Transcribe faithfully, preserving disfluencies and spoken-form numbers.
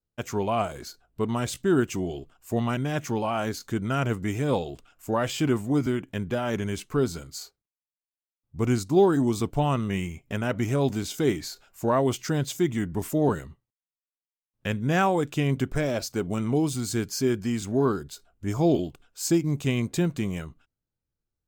natural eyes, but my spiritual, for my natural eyes could not have beheld, for I should have withered and died in his presence. But his glory was upon me, and I beheld his face, for I was transfigured before him. And now it came to pass that when Moses had said these words, behold, Satan came tempting him,